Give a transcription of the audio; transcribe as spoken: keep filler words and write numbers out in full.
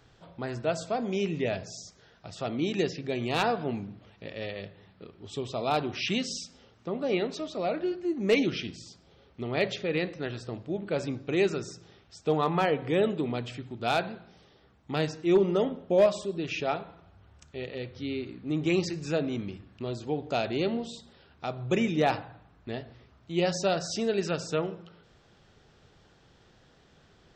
mas das famílias. As famílias que ganhavam é, o seu salário X, estão ganhando o seu salário de, de meio X. Não é diferente na gestão pública, as empresas estão amargando uma dificuldade, mas eu não posso deixar é, é, que ninguém se desanime. Nós voltaremos a brilhar, né? E essa sinalização